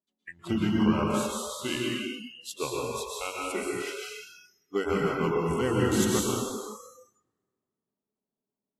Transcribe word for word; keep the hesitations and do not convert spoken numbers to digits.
Telegraphs, sea, stars, and fish. They have a very special